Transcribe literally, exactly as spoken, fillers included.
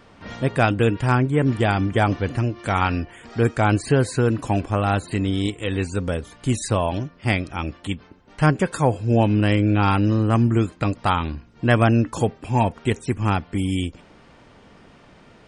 ในการเดินทางเยี่ยมยามอย่างเป็นทางการโดยการเสื้อเชิญของพระราชินีเอลิซาเบธที่สองแห่งอังกฤษท่านจะเข้าร่วมในงานล้ำลึกต่างๆในวันครบรอบเจ็ดสิบห้าปี